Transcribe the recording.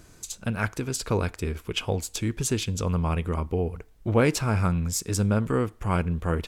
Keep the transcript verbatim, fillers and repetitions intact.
an activist collective which holds two positions on the Mardi Gras board. Wei Taihungs is a member of Pride and Protest,